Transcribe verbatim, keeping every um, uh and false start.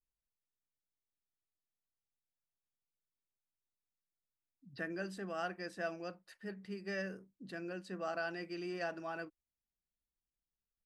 जंगल से बाहर कैसे आऊंगा? फिर ठीक है, जंगल से बाहर आने के लिए आदमानव